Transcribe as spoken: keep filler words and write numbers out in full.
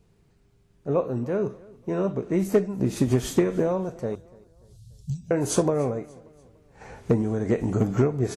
A lot of them do, you know, but these didn't. They should just stay up there all the time. If you're in somewhere like, then you were getting good grub, you see.